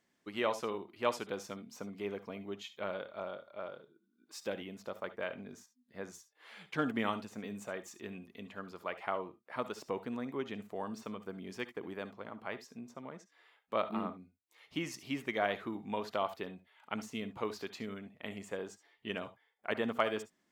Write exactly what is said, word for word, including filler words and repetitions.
he also he also does some some Gaelic language uh, uh, uh, study and stuff like that, and is has turned me on to some insights in in terms of like how how the spoken language informs some of the music that we then play on pipes in some ways. But mm. um, he's he's the guy who most often I'm seeing post a tune and he says, you know, identify this